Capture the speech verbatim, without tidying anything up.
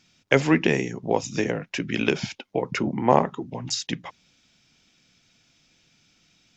Every day was there to be lived or to mark one's departure.